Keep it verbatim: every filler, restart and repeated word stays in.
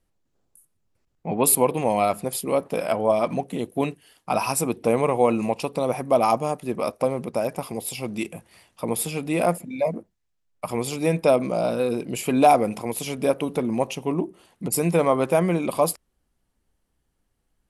وبص برضو، ما هو في نفس الوقت هو ممكن يكون على حسب التايمر. هو الماتشات اللي انا بحب العبها بتبقى التايمر بتاعتها خمستاشر دقيقة. خمستاشر دقيقة في اللعبة. خمستاشر دقيقة انت م- مش في اللعبة، انت خمستاشر دقيقة توتال الماتش كله. بس انت لما بتعمل خلاص.